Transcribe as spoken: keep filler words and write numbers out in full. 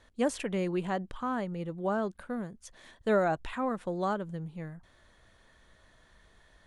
Yesterday we had pie made of wild currants. There are a powerful lot of them here.